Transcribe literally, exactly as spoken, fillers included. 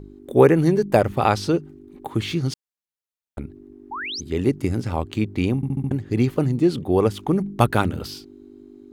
کورٮ۪ن ہٕنٛدِ طرفہٕ آسہٕ خوشی ہٕنٛز ییٚلہ تہنٛز ہاکی ٹیم حریفن ہٕنٛدس گولس کُن پکان ٲس۔